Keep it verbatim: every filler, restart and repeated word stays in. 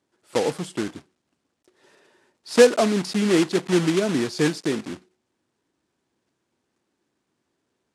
for at få støtte. Selv om en teenager bliver mere og mere selvstændig,